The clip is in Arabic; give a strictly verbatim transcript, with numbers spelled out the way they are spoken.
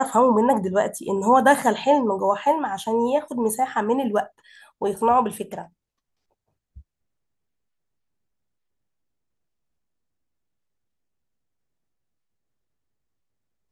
افهمه منك دلوقتي ان هو دخل حلم جوه حلم عشان ياخد مساحة من الوقت ويقنعه بالفكرة.